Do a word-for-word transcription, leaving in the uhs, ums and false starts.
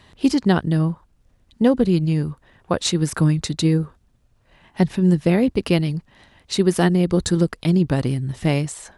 He did not know. Nobody knew what she was going to do. And from the very beginning, she was unable to look anybody in the face.